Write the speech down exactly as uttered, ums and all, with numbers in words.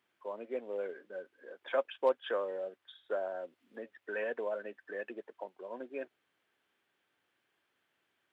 going again, whether the uh, trip spots or it's uh, needs blade, the water needs blade to get the pump running again.